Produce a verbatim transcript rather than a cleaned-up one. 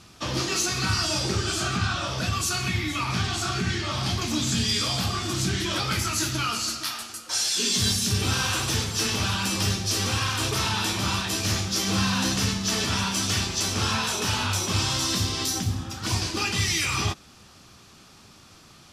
Puño cerrado, puño cerrado, dedos arriba, dedos arriba, hombro fruncido, hombro fruncido, cabeza hacia atrás.